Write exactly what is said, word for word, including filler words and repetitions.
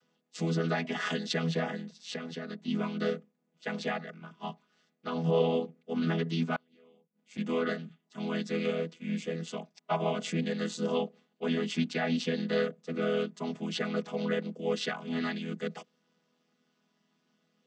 出生在一个很乡下、很乡下的地方的乡下人嘛，哈。然后我们那个地方有许多人成为这个体育选手，包括去年的时候，我有去嘉义县的这个中埔乡的同仁国小，因为那里有一个